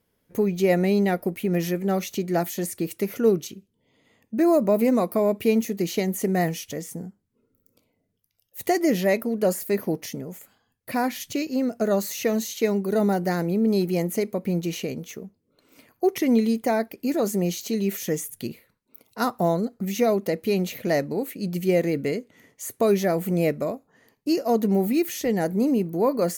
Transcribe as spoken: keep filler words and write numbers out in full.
pójdziemy i nakupimy żywności dla wszystkich tych ludzi. Było bowiem około pięciu tysięcy mężczyzn. Wtedy rzekł do swych uczniów: każcie im rozsiąść się gromadami mniej więcej po pięćdziesięciu. Uczynili tak i rozmieścili wszystkich. A on wziął te pięć chlebów i dwie ryby, spojrzał w niebo i odmówiwszy nad nimi błogosławieństwo,